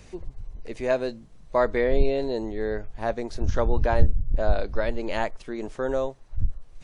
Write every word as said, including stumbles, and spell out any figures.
If you have a barbarian and you're having some trouble grind, uh, grinding Act three Inferno,